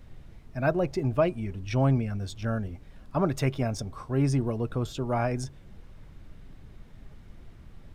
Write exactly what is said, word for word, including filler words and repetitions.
And I'd like to invite you to join me on this journey. I'm going to take you on some crazy roller coaster rides